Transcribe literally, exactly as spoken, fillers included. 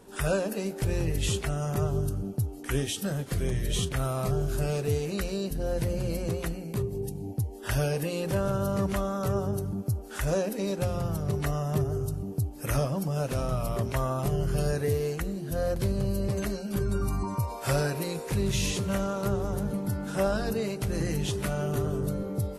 Hare Krishna, Krishna Krishna, Hare Hare, Hare Rama, Hare Rama, Rama Rama, Hare Hare, Hare Krishna, Hare Krishna,